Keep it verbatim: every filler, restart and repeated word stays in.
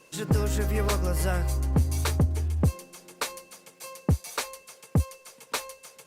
же души в его глазах.